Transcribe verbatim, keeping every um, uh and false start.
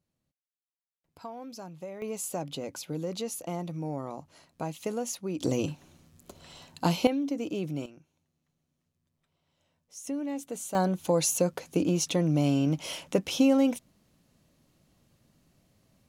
Poems on Various Subjects, Religious and Moral, by Phillis Wheatley. A Hymn to the Evening. Soon as the sun forsook the eastern main, the pealing